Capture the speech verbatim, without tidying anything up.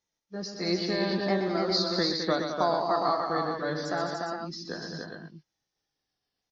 The station and most trains throughout Hull are operated by Southeastern.